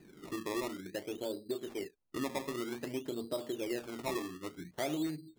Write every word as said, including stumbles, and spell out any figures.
sin problema, muchachos, o sea, yo que sé, una parte que me gusta mucho en los parques de allá es en Halloween, ¿no? Halloween,